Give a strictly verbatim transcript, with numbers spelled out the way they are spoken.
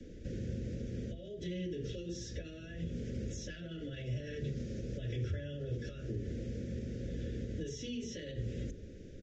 All day the close sky sat on my head like a crown of cotton. The sea said,